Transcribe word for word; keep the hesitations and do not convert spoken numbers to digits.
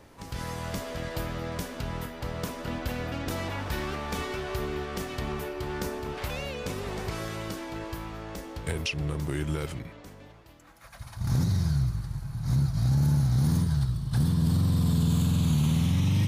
Engine number eleven.